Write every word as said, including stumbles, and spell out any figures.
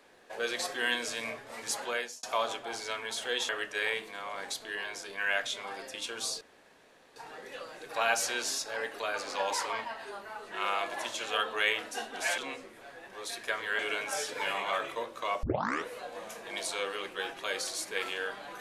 Best experience in, in this place, College of Business Administration. Every day, you know, I experience the interaction with the teachers. The classes, every class is awesome. Uh, the teachers are great. The students, those to come here, students, you know, are co-op, and it's a really great place to stay here.